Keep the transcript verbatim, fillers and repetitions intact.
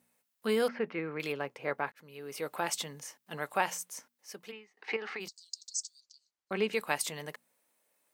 We also do really like to hear back from you with your questions and requests, so please feel free to or leave your question in the